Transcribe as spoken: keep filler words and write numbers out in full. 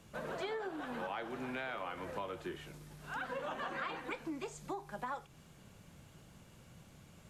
Do? Oh, I wouldn't know. I'm a politician. I've written this book about